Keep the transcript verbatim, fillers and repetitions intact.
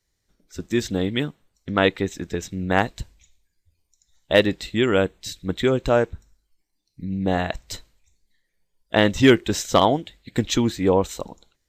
So this name here, in my case it is matte. Edit here at material type, matte. And here the sound, you can choose your sound.